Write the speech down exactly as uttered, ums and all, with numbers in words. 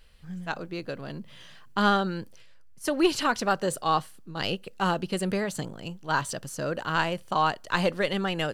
That would be a good one. Um, so we talked about this off mic uh, because embarrassingly, last episode, I thought I had written in my notes,